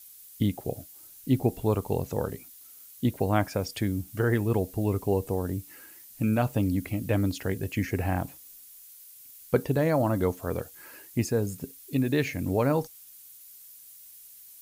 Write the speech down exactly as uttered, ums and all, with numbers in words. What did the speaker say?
equal, equal political authority, equal access to very little political authority, and nothing you can't demonstrate that you should have. But today I want to go further. He says, in addition, what else?